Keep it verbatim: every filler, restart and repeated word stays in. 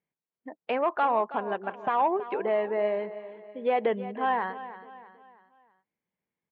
Em có coi hoạt hình Lật Mặt Sáu, chủ đề về gia đình thôi à.